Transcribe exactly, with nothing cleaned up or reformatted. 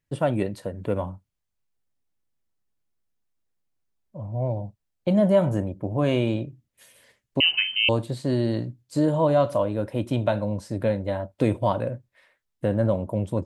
这算远程对吗？哦，哎，那这样子你不会，我就是之后要找一个可以进办公室跟人家对话的的那种工作